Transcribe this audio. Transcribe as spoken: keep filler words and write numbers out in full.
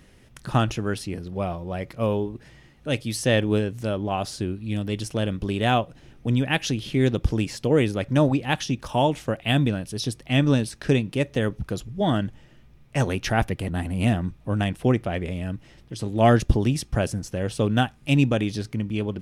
controversy as well. Like, oh, like you said with the lawsuit, you know, they just let him bleed out. When you actually hear the police stories, like, no, we actually called for ambulance. It's just ambulance couldn't get there because, one, L A traffic at nine a.m. or nine forty-five a.m. There's a large police presence there, so not anybody's just going to be able to